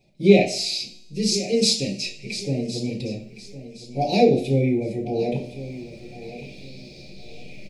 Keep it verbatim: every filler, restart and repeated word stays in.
Yes, this yes. instant, exclaimed Juanito, or I will throw you overboard.